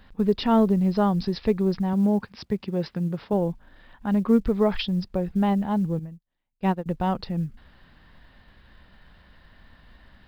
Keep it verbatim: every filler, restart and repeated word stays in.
With the child in his arms, his figure was now more conspicuous than before, and a group of Russians, both men and women, gathered about him.